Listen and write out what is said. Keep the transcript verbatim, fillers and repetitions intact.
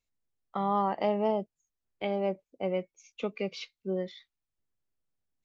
Aa, evet. Evet, evet. Çok yakışıklıdır.